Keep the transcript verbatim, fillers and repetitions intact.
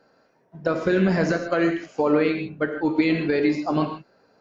The film has a cult following, but opinion varies among